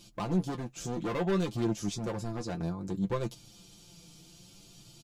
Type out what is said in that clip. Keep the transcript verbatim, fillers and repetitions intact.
많은 기회를 주, 여러 번의 기회를 주신다고 생각하지 않아요. 근데 이번에 기...